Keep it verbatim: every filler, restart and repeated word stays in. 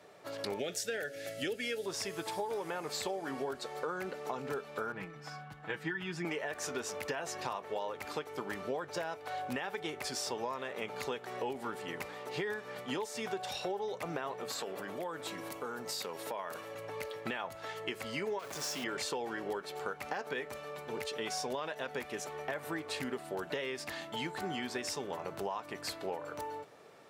Once there, you'll be able to see the total amount of Soul Rewards earned under Earnings. If you're using the Exodus desktop wallet, click the Rewards app, navigate to Solana and click Overview. Here, you'll see the total amount of Soul Rewards you've earned so far. Now, if you want to see your Soul Rewards per epic, which a Solana epic is every two to four days, you can use a Solana Block Explorer.